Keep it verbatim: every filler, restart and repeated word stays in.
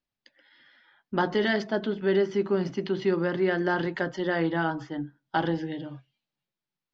Batera estatus bereziko instituzio berria aldarrikatzera iragan zen, harrez gero.